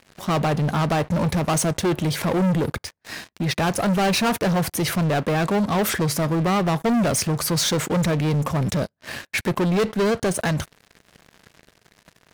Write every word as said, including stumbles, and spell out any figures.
bei den Arbeiten unter Wasser tödlich verunglückt. Die Staatsanwaltschaft erhofft sich von der Bergung Aufschluss darüber, warum das Luxusschiff untergehen konnte. Spekuliert wird, dass ein